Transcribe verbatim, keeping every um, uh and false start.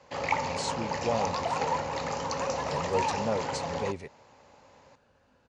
sweet wine before, and wrote a note and gave it.